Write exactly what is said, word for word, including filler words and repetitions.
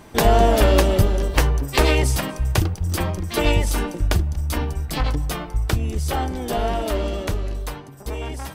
Love, peace, peace, peace and love.